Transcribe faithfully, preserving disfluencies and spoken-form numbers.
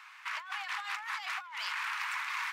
Ellie, a fun birthday party.